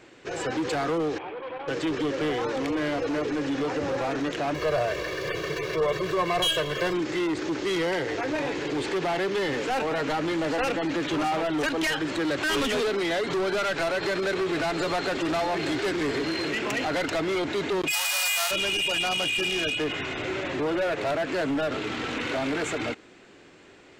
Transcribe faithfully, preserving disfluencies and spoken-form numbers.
सभी चारों सचिव जो थे उन्होंने अपने अपने जिलों के प्रभार में काम करा है। तो अभी जो हमारा संगठन की स्थिति है उसके बारे में और आगामी नगर निगम के चुनाव है, लोकल बॉडीज के इलेक्शन नजर नहीं आई। दो हजार अठारह के अंदर भी विधानसभा का चुनाव हम जीते थे। अगर कमी होती तो दो हजार अठारह में भी परिणाम अच्छे नहीं रहते। दो हजार अठारह के अंदर कांग्रेस